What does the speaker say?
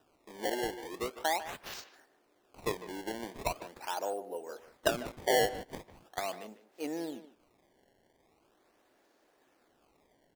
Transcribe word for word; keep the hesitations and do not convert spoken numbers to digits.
lower labor costs, so moving truck and cattle lower. Um, in, in